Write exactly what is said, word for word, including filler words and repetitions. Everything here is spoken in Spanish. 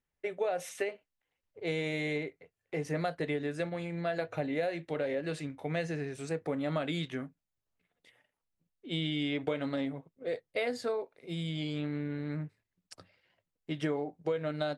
averiguaste, eh, ese material es de muy mala calidad y por ahí a los cinco meses eso se pone amarillo. Y bueno, me dijo eh, eso y, mm, y yo, bueno, nada,